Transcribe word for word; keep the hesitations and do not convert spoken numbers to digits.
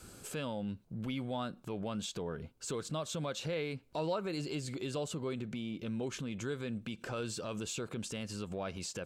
film, we want the one story. So it's not so much, hey, a lot of it is, is, is also going to be emotionally driven because of the circumstances of why he stepped